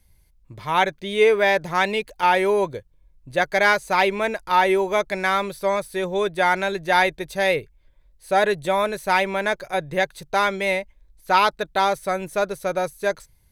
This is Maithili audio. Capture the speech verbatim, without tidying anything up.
भारतीय वैधानिक आयोग, जकरा साइमन आयोगक नामसँ सेहो जानल जाइत छै, सर जॉन साइमनक अध्यक्षतामे सातटा संसद सदस्यक